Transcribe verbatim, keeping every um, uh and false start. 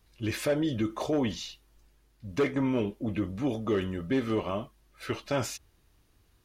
Les familles de Croÿ, d'Egmont ou de Bourgogne-Beveren furent ainsi